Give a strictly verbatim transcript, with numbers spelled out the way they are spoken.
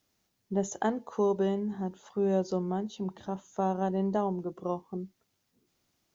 Das Ankurbeln hat früher so manchem Kraftfahrer den Daumen gebrochen.